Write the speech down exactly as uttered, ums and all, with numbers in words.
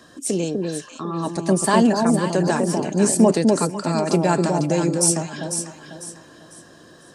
а, потенциальных работодателей. Не смотрят, как а, ребята отдаются